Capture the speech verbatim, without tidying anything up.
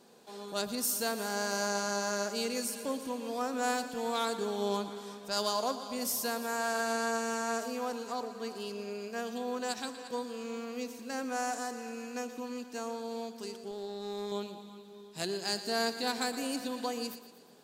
وفي السماء رزقكم وما توعدون فورب السماء والأرض إنه لحق مثل ما أنكم تنطقون هل أتاك حديث ضيف